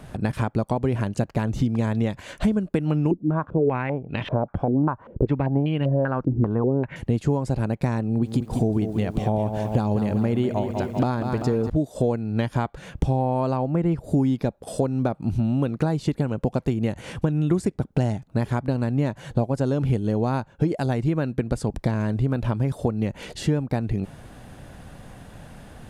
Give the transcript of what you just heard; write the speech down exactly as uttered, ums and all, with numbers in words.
นะครับแล้วก็บริหารจัดการทีมงานเนี่ยให้มันเป็นมนุษย์มากเข้าไว้นะครับเพราะว่าปัจจุบันนี้นะฮะเราจะเห็นเลยว่าในช่วงสถานการณ์วิกฤตโควิดเนี่ยพอเราเนี่ยไม่ได้ออกจากบ้านไปเจอผู้คนนะครับพอเราไม่ได้คุยกับคนแบบเหมือนใกล้ชิดกันเหมือนปกติเนี่ยมันรู้สึกแปลกๆนะครับดังนั้นเนี่ยเราก็จะเริ่มเห็นเลยว่าเฮ้ยอะไรที่มันเป็นประสบการณ์ที่มันทำให้คนเนี่ยเชื่อมกันถึง